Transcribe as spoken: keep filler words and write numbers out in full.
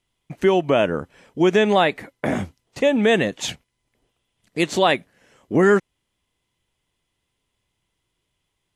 feel better. Within like ten minutes, it's like, where's